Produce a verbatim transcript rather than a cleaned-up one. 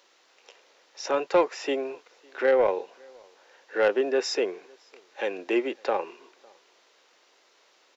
Santokh Singh Grewal, Ravinder Singh, and David Tam.